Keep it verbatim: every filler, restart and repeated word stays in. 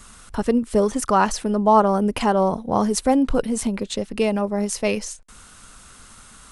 Puffin filled his glass from the bottle in the kettle while his friend put his handkerchief again over his face.